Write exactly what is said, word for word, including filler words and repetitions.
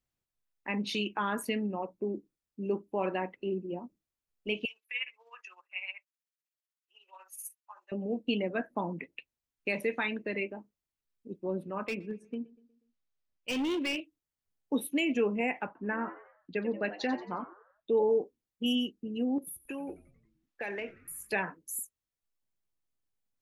and she asked him not to look for that area. लेकिन फिर वो जो है, he was on the move, he never found it. कैसे find करेगा? It was not existing. Anyway, उसने जो है अपना, जब वो बच्चा था तो he used to collect stamps.